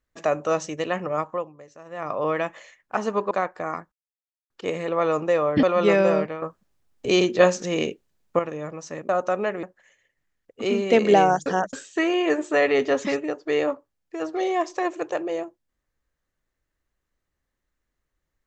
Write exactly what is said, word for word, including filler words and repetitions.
tanto así de las nuevas promesas de ahora. Hace poco Kaká, que es el Balón de Oro, el Balón de Yo Oro. Y yo así, por Dios, no sé, estaba tan nerviosa. temblaba, Y ¿sabes? sí, en serio, yo así, Dios mío, Dios mío, está enfrente mío.